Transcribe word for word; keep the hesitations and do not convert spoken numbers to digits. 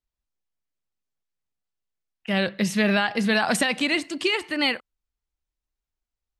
Claro, es verdad, es verdad. O sea, quieres, tú quieres tener